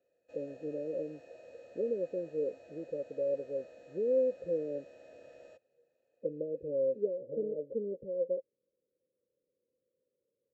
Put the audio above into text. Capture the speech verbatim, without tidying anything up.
things, you know, and one of the things that he talked about is like your parents and my parents. Yeah, can, have, can you pause it?